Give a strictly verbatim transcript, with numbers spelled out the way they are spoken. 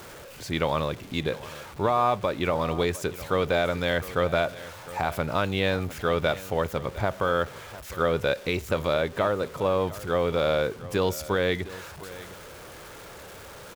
so you don't want to like eat it raw, but you don't want to waste it. Throw that in there, throw that half an onion, throw that fourth of a pepper, throw the eighth of a garlic clove, throw the dill sprig,